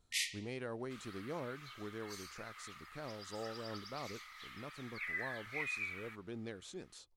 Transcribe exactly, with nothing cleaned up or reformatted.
We made our way to the yard, where there were the tracks of the cows all round about it, but nothing but the wild horses have ever been there since.